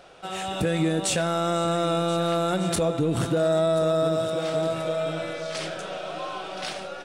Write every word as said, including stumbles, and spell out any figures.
پی چند تا دختر